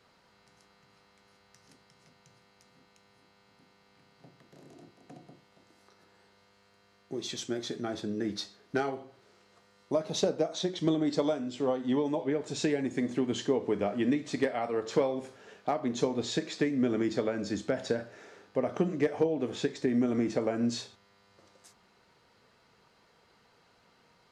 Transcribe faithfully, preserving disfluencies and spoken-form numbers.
which just makes it nice and neat. Now, like I said, that six millimeter lens, right, you will not be able to see anything through the scope with that. You need to get either a twelve, I've been told a sixteen millimeter lens is better, but I couldn't get hold of a sixteen millimeter lens.